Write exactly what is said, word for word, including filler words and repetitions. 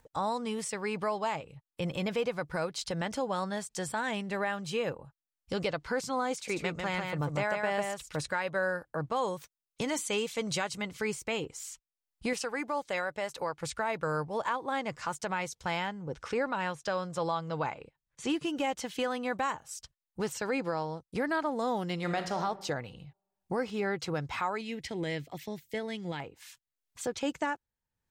All new Cerebral Way, an innovative approach to mental wellness designed around you. You'll get a personalized treatment, treatment plan, plan from, from a therapist, therapist, prescriber, or both in a safe and judgment-free space. Your Cerebral therapist or prescriber will outline a customized plan with clear milestones along the way, so you can get to feeling your best. With Cerebral, you're not alone in your mental health journey. We're here to empower you to live a fulfilling life. So take that